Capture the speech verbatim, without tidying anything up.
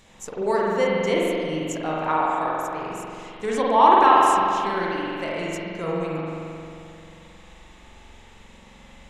or the dis-ease of our heart space. There's a lot about security that is going